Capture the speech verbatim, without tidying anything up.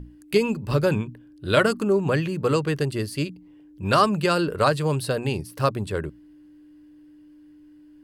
King Bhagan లడఖ్ను మళ్లీ బలోపేతం చేసి, నామ్గ్యాల్ రాజవంశాన్ని స్థాపించాడు.